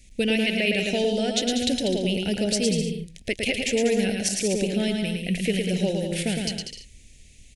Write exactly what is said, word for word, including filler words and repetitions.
When I had made a hole large enough to hold me, I got in, but kept drawing out the straw behind me and filling the hole in front.